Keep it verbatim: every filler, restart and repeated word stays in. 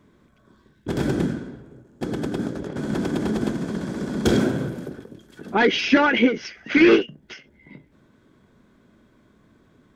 I shot his feet!